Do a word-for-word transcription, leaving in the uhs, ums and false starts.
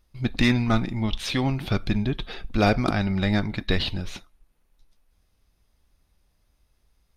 mit denen man Emotionen verbindet, bleiben einem länger im Gedächtnis.